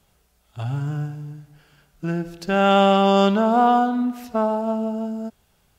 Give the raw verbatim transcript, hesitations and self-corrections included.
I live down on fire.